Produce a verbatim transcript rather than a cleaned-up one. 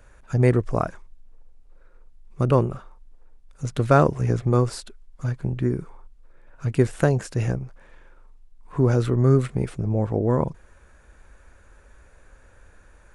I made reply, Madonna, as devoutly as most I can do, I give thanks to him who has removed me from the mortal world.